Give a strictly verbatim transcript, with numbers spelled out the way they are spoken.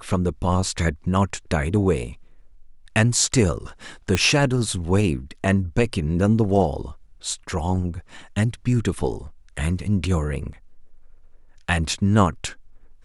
from the past had not died away, and still the shadows waved and beckoned on the wall, strong and beautiful and enduring. And not